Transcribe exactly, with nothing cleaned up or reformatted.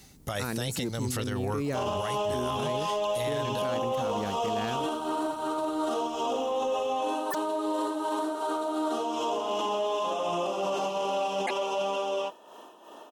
by thanking them for their work right now. And